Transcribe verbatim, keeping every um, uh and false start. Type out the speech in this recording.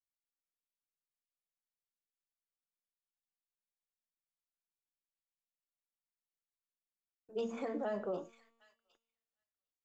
Viviendo en Cancún.